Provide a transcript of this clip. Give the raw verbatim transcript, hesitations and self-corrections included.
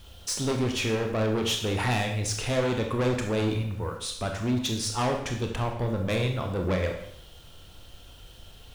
This ligature by which they hang is carried a great way inwards, but reaches out to the top of the mane of the whale.